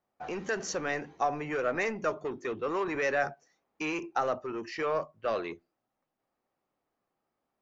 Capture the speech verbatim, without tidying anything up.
intensament al millorament del cultiu de l'olivera i a la producció d'oli.